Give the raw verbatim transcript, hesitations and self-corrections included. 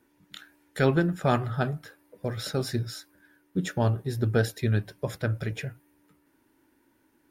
Kelvin, Fahrenheit or Celsius, which one is the best unit of temperature?